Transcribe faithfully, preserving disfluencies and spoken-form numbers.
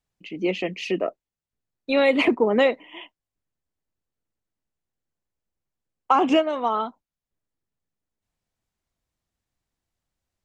直接生吃的，因为在国内啊，真的吗？